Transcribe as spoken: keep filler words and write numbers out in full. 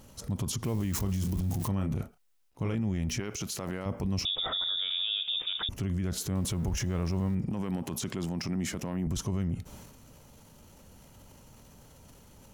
motocyklowy i wchodzi z budynku komendy. Kolejne ujęcie przedstawia podnoszone, w których widać stojące w boksie garażowym nowe motocykle z włączonymi światłami błyskowymi.